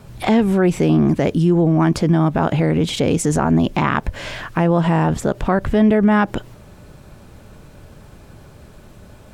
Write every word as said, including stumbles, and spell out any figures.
everything that you will want to know about Heritage Days is on the app. I will have the park vendor map